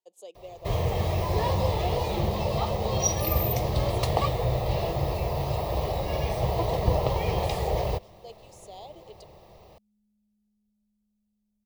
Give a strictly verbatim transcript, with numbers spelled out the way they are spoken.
It's like there the whole time. Like you said, it